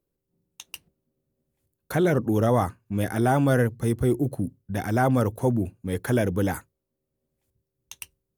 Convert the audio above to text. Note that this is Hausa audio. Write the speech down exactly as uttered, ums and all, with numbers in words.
Kalar ɗorawa mai alamar faifai uku da alamar kwabo mai kalar bula.